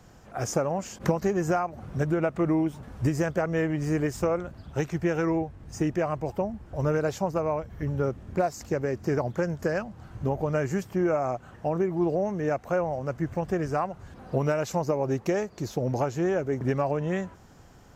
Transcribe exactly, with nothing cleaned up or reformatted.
À Sallanches, planter des arbres, mettre de la pelouse, désimperméabiliser les sols, récupérer l'eau, c'est hyper important. On avait la chance d'avoir une place qui avait été en pleine terre, donc on a juste eu à enlever le goudron, mais après on a pu planter les arbres. On a la chance d'avoir des quais qui sont ombragés avec des marronniers.